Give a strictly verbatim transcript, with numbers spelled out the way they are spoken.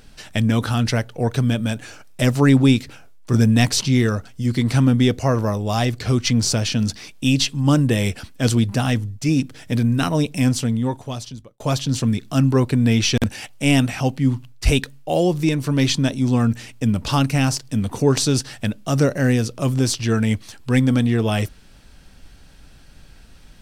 and no contract or commitment. Every week for the next year, you can come and be a part of our live coaching sessions each Monday as we dive deep into not only answering your questions, but questions from the Unbroken Nation, and help you take all of the information that you learn in the podcast, in the courses, and other areas of this journey, bring them into your life.